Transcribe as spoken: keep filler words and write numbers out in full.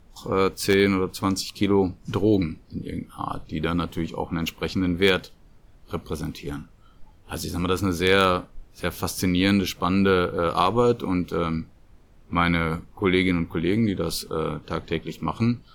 äh, zehn oder zwanzig Kilo Drogen in irgendeiner Art, die dann natürlich auch einen entsprechenden Wert repräsentieren. Also ich sag mal, das ist eine sehr, sehr faszinierende, spannende äh, Arbeit und ähm, meine Kolleginnen und Kollegen, die das äh, tagtäglich machen,